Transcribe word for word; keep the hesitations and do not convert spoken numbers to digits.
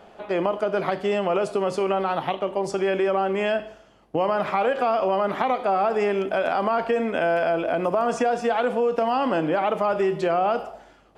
مرقد الحكيم ولست مسؤولا عن حرق القنصلية الإيرانية، ومن حرق ومن حرق هذه الأماكن النظام السياسي يعرفه تماما، يعرف هذه الجهات